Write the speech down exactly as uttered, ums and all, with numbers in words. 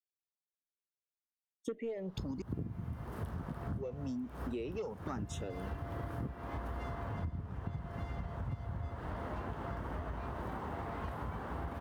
这片土地文明也有断层。